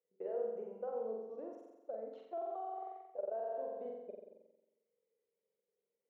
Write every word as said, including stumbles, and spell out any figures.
Biraz dinde anlatılıyor sanki ama ya ben çok bilmiyorum.